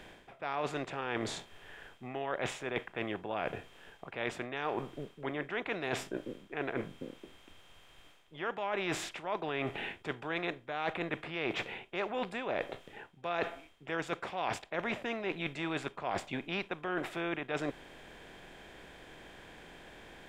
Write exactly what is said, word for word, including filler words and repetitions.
a thousand times more acidic than your blood. Okay, so now when you're drinking this, and, and your body is struggling to bring it back into pH. It will do it, but there's a cost. Everything that you do is a cost. You eat the burnt food, it doesn't